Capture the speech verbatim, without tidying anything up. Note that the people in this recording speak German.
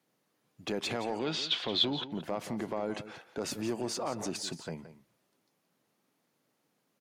Der Terrorist versucht mit Waffengewalt, das Virus an sich zu bringen.